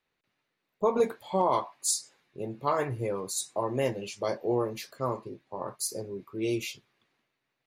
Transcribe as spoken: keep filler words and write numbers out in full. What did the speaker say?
Public parks in Pine Hills are managed by Orange County Parks and Recreation.